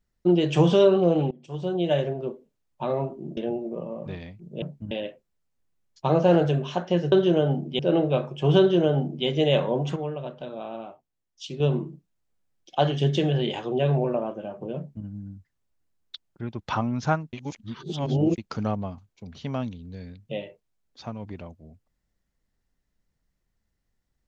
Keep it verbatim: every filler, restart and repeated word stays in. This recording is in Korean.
근데 조선은 조선이나 이런 거, 방, 이런 거, 네. 예, 방사는 좀 핫해서 조선주는 예- 뜨는 것 같고, 조선주는 예전에 엄청 올라갔다가 지금 아주 저점에서 야금야금 올라가더라고요. 음, 그래도 방산 미국 음, 산업이 그나마 좀 희망이 있는 예. 산업이라고.